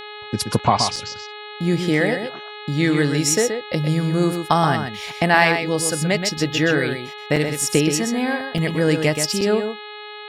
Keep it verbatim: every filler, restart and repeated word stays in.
It's preposterous. You hear it, you release it, and you move on. And I will submit to the jury that if it stays in there and it really gets to you,